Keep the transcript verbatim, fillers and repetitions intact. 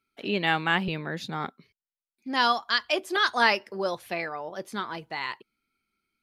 You know, my humor's not. No, I, it's not like Will Ferrell. It's not like that.